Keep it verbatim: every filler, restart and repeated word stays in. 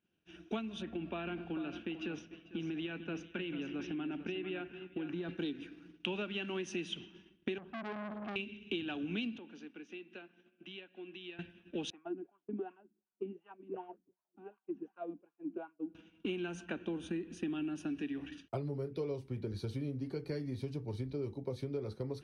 cuando se comparan con las fechas inmediatas previas, la semana previa o el día previo. Todavía no es eso, pero sabemos que el aumento que se presenta día con día o semana con semana es ya menor al que se estaba presentando en las catorce semanas anteriores. Al momento, la hospitalización indica que hay dieciocho por ciento de ocupación de las camas